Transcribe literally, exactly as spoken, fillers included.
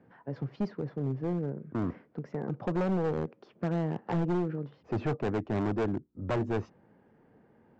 à son fils ou à son neveu. Mmh. Donc c'est un problème qui paraît à régler aujourd'hui. C'est sûr qu'avec un modèle balsacien,